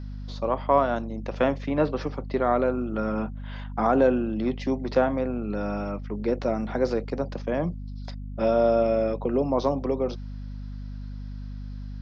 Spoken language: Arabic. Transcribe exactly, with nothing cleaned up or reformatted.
الصراحة يعني انت فاهم، في ناس بشوفها كتير على ال على اليوتيوب بتعمل آه، فلوجات عن حاجة زي كده، انت فاهم. آه كلهم معظمهم بلوجرز.